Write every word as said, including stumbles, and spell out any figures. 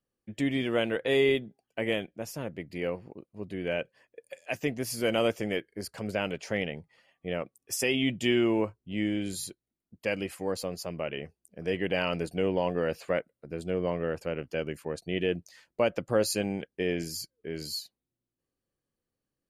duty to render aid. Again, that's not a big deal. We'll, we'll do that. I think this is another thing that is comes down to training. You know, say you do use deadly force on somebody and they go down, there's no longer a threat. There's no longer a threat of deadly force needed, but the person is, is